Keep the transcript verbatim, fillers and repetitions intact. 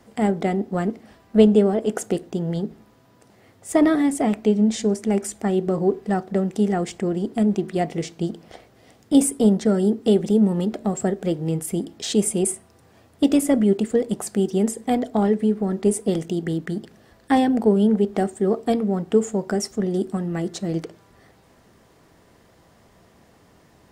I've done one when they were expecting me. Sana has acted in shows like Spy Bahu, Lockdown Ki Love Story and Divya Drishti. Is enjoying every moment of her pregnancy. She says, "It is a beautiful experience and all we want is healthy baby. I am going with the flow and want to focus fully on my child."